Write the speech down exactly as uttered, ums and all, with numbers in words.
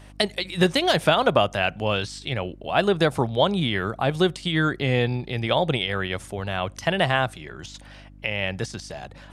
And the thing I found about that was, you know, I lived there for one year. I've lived here in, in the Albany area for now ten and a half years. And this is sad.